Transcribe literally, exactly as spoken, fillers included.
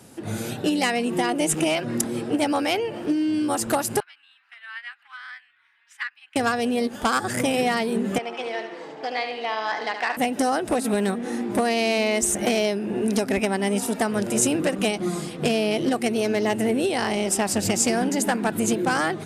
I la veritat és que de moment mos costa venir, però ara quan sàpiga que va venir el paje, tenen que donar-li la, la carta i tot, pues bueno, pues eh, jo crec que van a disfrutar moltíssim perquè el eh, que diem l'altre dia, les associacions estan participant,